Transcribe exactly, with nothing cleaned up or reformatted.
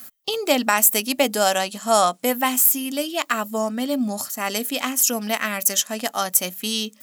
این دلبستگی به دارایی‌ها به وسیله عوامل مختلفی از جمله ارزش‌های عاطفی،